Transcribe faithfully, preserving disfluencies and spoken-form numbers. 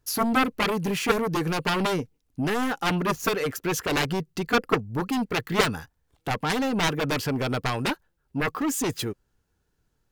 सुन्दर परिदृश्यहरू देख्न पाउने नयाँ अमृतसर एक्सप्रेसका लागि टिकटको बुकिङ प्रक्रियामा तपाईँलाई मार्गदर्शन गर्न पाउँदा म खुसी छु।